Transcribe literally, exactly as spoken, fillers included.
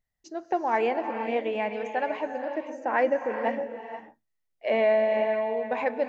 مش نكتة معينة في دماغي يعني، بس أنا بحب نكت الصعايدة كلها. أه وبحب